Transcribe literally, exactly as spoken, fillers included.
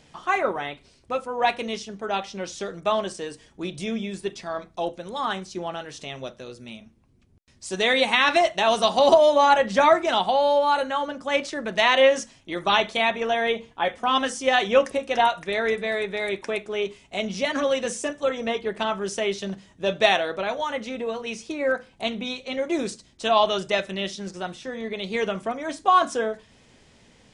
a higher rank, but for recognition, production, or certain bonuses, we do use the term open line, so you want to understand what those mean. So there you have it. That was a whole lot of jargon, a whole lot of nomenclature, but that is your vocabulary. I promise you, you'll pick it up very, very, very quickly, and generally the simpler you make your conversation, the better. But I wanted you to at least hear and be introduced to all those definitions, because I'm sure you're going to hear them from your sponsor,